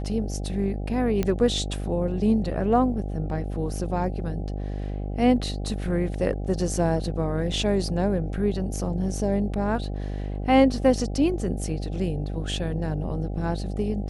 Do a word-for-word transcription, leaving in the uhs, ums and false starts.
attempts to carry the wished-for lender along with them by force of argument, and to prove that the desire to borrow shows no imprudence on his own part, and that a tendency to lend will show none on the part of the